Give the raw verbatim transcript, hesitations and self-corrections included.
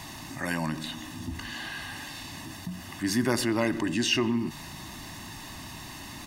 rajonit. Vizita e sekretarit përgjithshëm